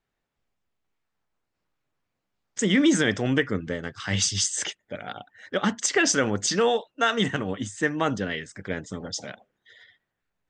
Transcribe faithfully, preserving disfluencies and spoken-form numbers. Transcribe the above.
普通に湯水のように飛んでくんで、なんか配信し続けてたら。でもあっちからしたらもう血の涙のせんまんじゃないですか、クライアントさんからしたら。